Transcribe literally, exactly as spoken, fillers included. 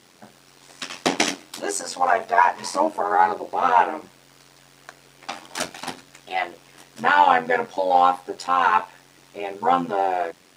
This is what I've gotten so far out of the bottom. And now I'm going to pull off the top and run the